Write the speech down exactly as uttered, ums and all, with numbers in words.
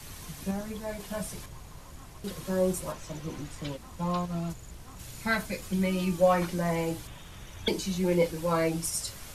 Very, very classic. It goes like something we saw at Zara. Perfect for me, wide leg, pinches you in at the waist.